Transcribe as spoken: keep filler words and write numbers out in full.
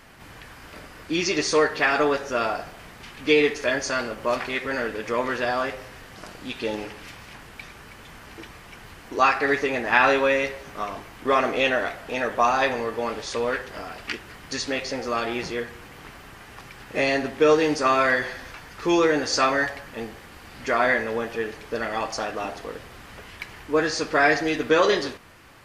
Easy to sort cattle with the gated fence on the bunk apron or the drover's alley. You can lock everything in the alleyway, um, run them in or in or by when we're going to sort. Uh, it just makes things a lot easier. And the buildings are cooler in the summer and drier in the winter than our outside lots were. What has surprised me, the buildings have